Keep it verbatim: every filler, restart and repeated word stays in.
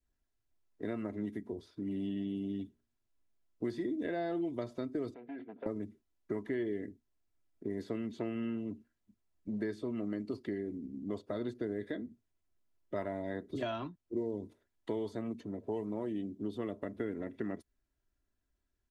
eran magníficos. Y pues sí, era algo bastante, bastante disfrutable. Creo que eh, son, son de esos momentos que los padres te dejan para pues, Ya. todo, todo sea mucho mejor, ¿no? Y incluso la parte del arte marcial.